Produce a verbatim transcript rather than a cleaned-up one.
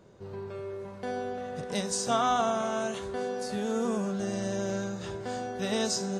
It's hard to live this